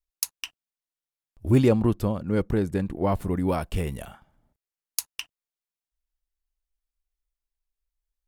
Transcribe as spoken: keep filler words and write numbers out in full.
William Ruto niwe president wa bũrũri wa Kenya.